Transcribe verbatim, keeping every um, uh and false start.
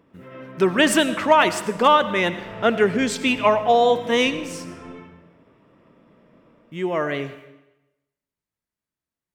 The risen Christ, the God-man, under whose feet are all things, you are a